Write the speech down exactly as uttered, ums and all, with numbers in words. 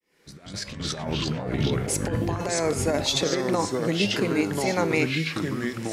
Spopadajo z še vedno velikimi cenami